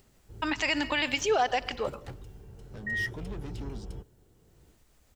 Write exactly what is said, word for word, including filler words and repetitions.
انا محتاجه ان كل فيديو اتاكد وراه. مش كل فيديوز